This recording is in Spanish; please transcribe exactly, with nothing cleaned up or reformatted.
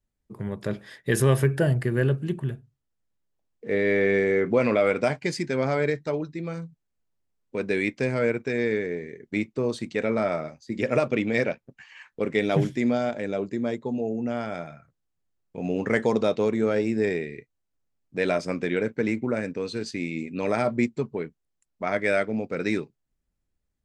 como tal. ¿Eso afecta en que vea la película? Eh, bueno, la verdad es que si te vas a ver esta última, pues debiste haberte visto siquiera la, siquiera la primera, porque en la última, en la última hay como una, como un recordatorio ahí de, de las anteriores películas, entonces si no las has visto, pues vas a quedar como perdido.